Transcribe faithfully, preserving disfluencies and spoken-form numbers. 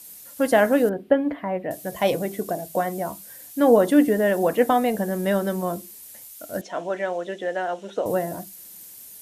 或者假如说有的灯开着，那他也会去把它关掉。那我就觉得我这方面可能没有那么呃强迫症，我就觉得无所谓了。